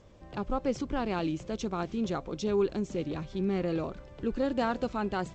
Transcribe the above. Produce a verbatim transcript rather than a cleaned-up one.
aproape suprarealistă ce va atinge apogeul în seria Himerelor. Lucrări de artă fantastică